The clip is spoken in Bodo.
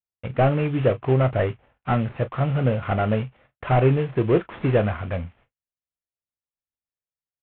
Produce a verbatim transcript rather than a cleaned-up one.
गांनै बिजाबखौ नाथाय आं सेबखांहोनो हानानै थारैनो जोबोद खुसि जानो हादों।